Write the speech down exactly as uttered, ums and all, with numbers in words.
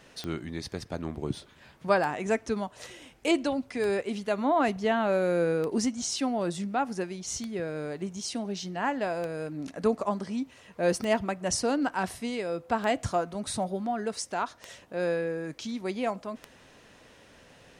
une espèce pas nombreuse. Voilà, exactement. Et donc, euh, évidemment, eh bien, euh, aux éditions Zuma, vous avez ici euh, l'édition originale. Euh, donc, Andri euh, Sneer Magnason a fait euh, paraître donc, son roman Love Star, euh, qui, vous voyez, en tant que...